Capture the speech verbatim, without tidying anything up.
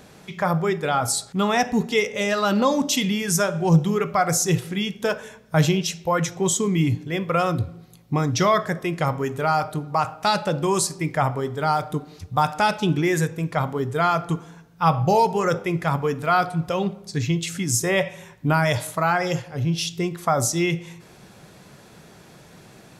de carboidratos. Não é porque ela não utiliza gordura para ser frita, a gente pode consumir. Lembrando, mandioca tem carboidrato, batata doce tem carboidrato, batata inglesa tem carboidrato, abóbora tem carboidrato. Então, se a gente fizer na air fryer, a gente tem que fazer